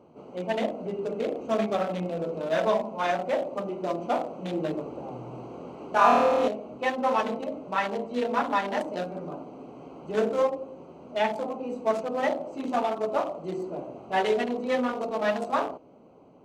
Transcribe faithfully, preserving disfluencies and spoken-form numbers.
এখানে দ্বিতীয়টি সমীকরণ নির্ণয় করতে হবে এবং y অক্ষের প্রতিটি অংশ নির্ণয় করতে হবে। তাহলে কেন্দ্র মানে কি মাইনাস g এর মান মাইনাস f এর মান, যেহেতু x অক্ষকে স্পর্শ করে c সমান কত g স্কয়ার, তাহলে এখানে g এর মান কত মাইনাস ওয়ান,